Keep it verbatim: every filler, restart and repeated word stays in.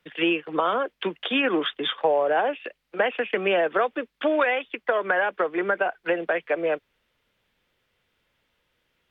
δείγμα του κύρους της χώρας μέσα σε μια Ευρώπη που έχει τρομερά προβλήματα, δεν υπάρχει καμία